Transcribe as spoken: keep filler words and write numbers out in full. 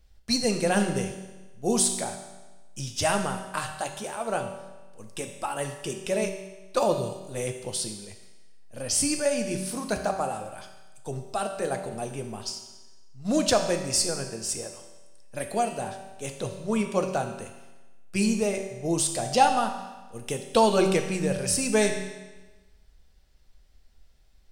Pide en grande, busca y llama hasta que abran, porque para el que cree todo le es posible. Recibe y disfruta esta palabra y compártela con alguien más. Muchas bendiciones del cielo. Recuerda que esto es muy importante. Pide, busca, llama, porque todo el que pide recibe